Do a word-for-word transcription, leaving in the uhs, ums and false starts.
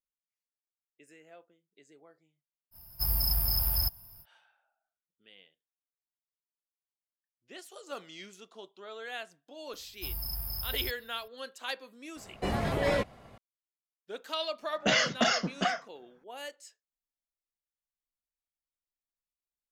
Is it helping? Is it working? Man. This was a musical thriller. That's bullshit. I didn't hear not one type of music. The Color Purple is not a musical. What?